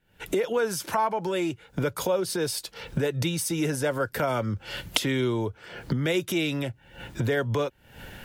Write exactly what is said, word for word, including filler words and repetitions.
It was probably the closest that D C has ever come to making their book